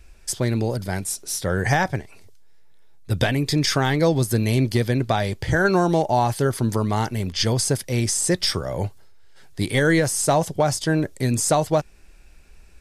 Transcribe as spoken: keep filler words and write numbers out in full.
unexplainable events started happening. The Bennington Triangle was the name given by a paranormal author from Vermont named Joseph A. Citro. The area southwestern in southwest